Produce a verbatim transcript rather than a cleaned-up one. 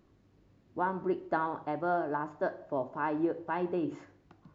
one breakdown ever lasted for five year five days